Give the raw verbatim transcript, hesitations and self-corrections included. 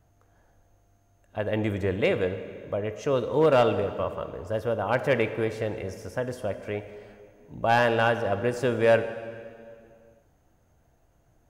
at the individual level, but it shows overall wear performance. That is why the Orchard equation is satisfactory. By and large, abrasive wear